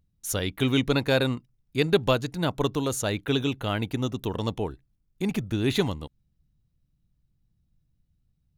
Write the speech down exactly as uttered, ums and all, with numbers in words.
Cycle വിൽപ്പനക്കാരൻ എന്റെ ബജറ്റിനപ്പുറത്തുള്ള സൈക്കിളുകൾ കാണിക്കുന്നത് തുടർന്നപ്പോൾ എനിക്ക് ദേഷ്യം വന്നു.